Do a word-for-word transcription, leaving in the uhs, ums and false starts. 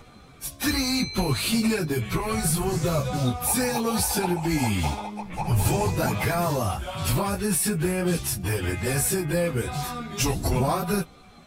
tri i po hiljade proizvoda u celoj Srbiji. Voda Gala dvadeset devet devedeset devet. Čokolada